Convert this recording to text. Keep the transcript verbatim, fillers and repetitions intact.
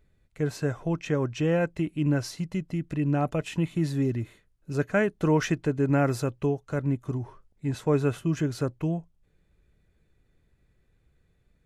ker se hoče odžejati in nasititi pri napačnih izvirih. Zakaj trošite denar za to, kar ni kruh, in svoj zaslužek za to,